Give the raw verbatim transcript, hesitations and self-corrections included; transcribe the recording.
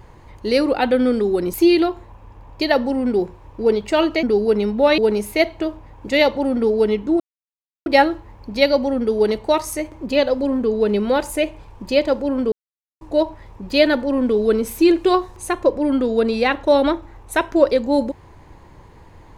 lewru adana ndu woni siilo, ɗiɗaɓuru ndu woni colte, ndu woni mboy, woni setto, joyaɓuru ndu woni duuƴal, jeegaɓuru ndu woni korse, jeeɗaɓuru ndu woni morse, jeetaɓuru ndu ko, jeenaɓuru ndu woni silto, sappoɓuru ndu woni yarkoma, sappo e goho